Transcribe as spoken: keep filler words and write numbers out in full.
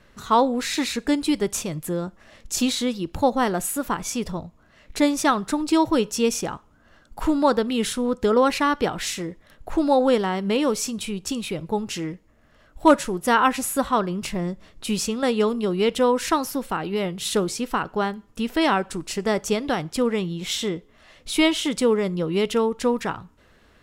毫无事实根据的谴责，其实已破坏了司法系统，真相终究会揭晓。库莫的秘书德罗莎表示，库莫未来没有兴趣竞选公职。霍楚在二十四号凌晨举行了由纽约州上诉法院首席法官迪菲尔主持的简短就任仪式，宣誓就任纽约州州长。